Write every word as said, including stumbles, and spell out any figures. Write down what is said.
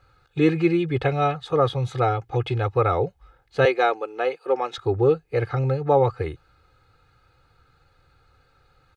लिरगिरि बिथाङा सरासनस्रा भावथिनाफोराव जायगा मोननाय रमान्सखौबो एरखांनो बावाखै।